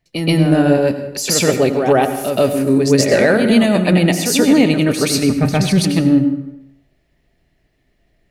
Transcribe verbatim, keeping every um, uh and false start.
in, in the sort, sort of like breadth of who was, was there. there. You know, I mean, certainly at a university, professors can